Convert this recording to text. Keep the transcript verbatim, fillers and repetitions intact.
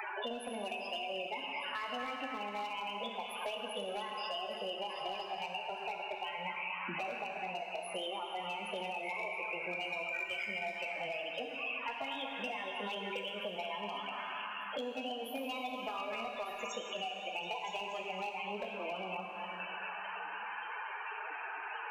ഇനി നിങ്ങളുടെ ഷെയർ ചെയ്ത് ആദ്യമായിട്ട് കാണുന്നവരാണെങ്കിൽ സബ്സ്ക്രൈബ് ചെയ്യുക, ഷെയർ ചെയ്യുക. അതോടൊപ്പം തന്നെ തൊട്ടടുത്ത് കാണുന്ന ബെൽ ബട്ടൺ നിങ്ങൾ പ്രസ് ചെയ്യുക. അപ്പോൾ ഞാൻ ചെയ്യുന്ന എല്ലാ റെസിപ്പീസിന്റെ നോട്ടിഫിക്കേഷൻ നിങ്ങൾക്ക് എത്തുന്നതായിരിക്കും. അപ്പോൾ ഈ ഇതിനാവശ്യമായ ഇൻഗ്രീഡിയൻസ് എന്തെല്ലാം നോക്കാം. ഇൻഗ്രീഡിയൻസ് ഞാൻ ഒരു ബൗളിൽ കുറച്ച് ചിക്കൻ എടുത്തിട്ടുണ്ട്. അതേപോലെ തന്നെ രണ്ട് സ്പൂൺ